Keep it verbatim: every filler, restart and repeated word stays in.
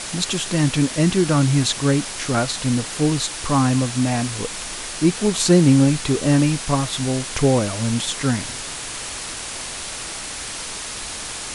Mister Stanton entered on his great trust in the fullest prime of manhood, equal seemingly to any possible toil and strain.